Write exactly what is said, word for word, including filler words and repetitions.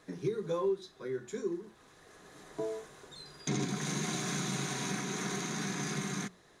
And here goes player two.